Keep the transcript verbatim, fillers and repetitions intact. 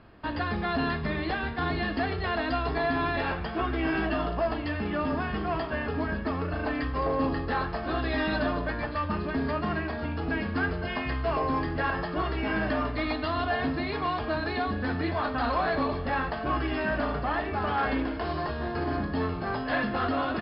Hasta luego, ya estuvieron, bye bye.